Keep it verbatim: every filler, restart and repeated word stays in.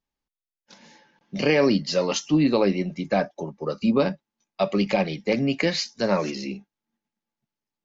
Realitza l'estudi de la identitat corporativa aplicant-hi tècniques d'anàlisi.